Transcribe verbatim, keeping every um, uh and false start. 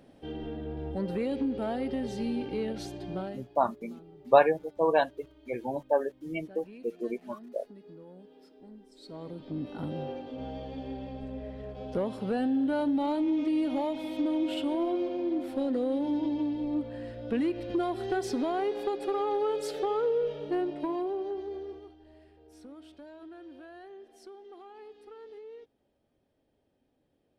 Und werden beide sie erst bei el camping, varios restaurantes y algunos establecimientos de turismo rural. Doch wenn der Mann die Hoffnung schon verlor, blickt noch das Weib vertrauensvoll empor zur Sternenwelt, zum heiteren